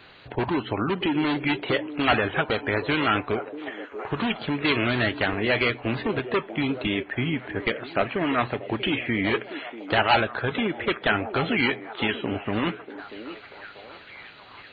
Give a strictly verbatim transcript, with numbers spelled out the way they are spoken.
포도 솔루딩의 규태 나를 삭배 배준한 그 포도 김대원의 장야의 공생의 뜻인데 비유표게 사정나서 고지슈유 자갈 거리 폐장 거수유 지송송